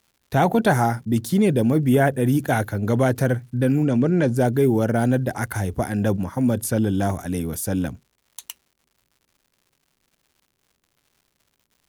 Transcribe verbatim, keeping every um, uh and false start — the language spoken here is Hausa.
Takutaha biki ne da mabiya ɗariƙa kan gabatar don nuna murnar zagayowar ranar da aka haifi Annabi Muhammad sallallahu alaihi wasallam.